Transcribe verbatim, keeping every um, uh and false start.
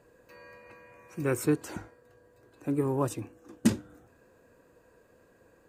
That's it. Thank you for watching.